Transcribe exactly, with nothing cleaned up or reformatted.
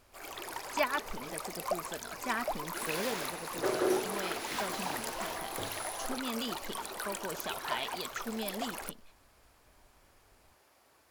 家庭的这个部分哦，家庭责任的这个部分，因为赵先生的太太出面力挺，包括小孩也出面力挺。